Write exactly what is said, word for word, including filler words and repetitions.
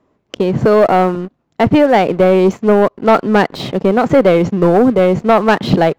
Okay, so um I feel like there is no not much okay not say there is no there is not much like